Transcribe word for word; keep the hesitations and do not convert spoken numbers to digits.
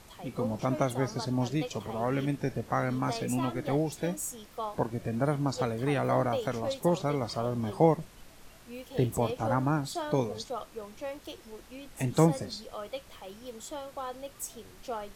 Y como tantas veces hemos dicho, probablemente te paguen más en uno que te guste, porque tendrás más alegría a la hora de hacer las cosas, las harás mejor, te importará más todo esto. Entonces,